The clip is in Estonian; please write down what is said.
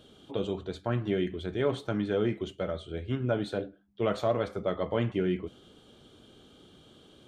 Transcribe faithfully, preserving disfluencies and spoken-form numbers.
Auto suhtes pandiõiguse teostamise õiguspärasuse hindamisel tuleks arvestada ka pandiõiguse